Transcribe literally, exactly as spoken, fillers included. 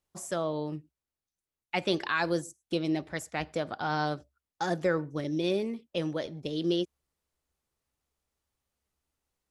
also, I think I was given the perspective of other women and what they may